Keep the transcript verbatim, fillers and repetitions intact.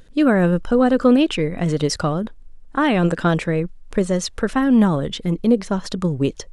You are of a poetical nature, as it is called. I, on the contrary, possess profound knowledge and inexhaustible wit.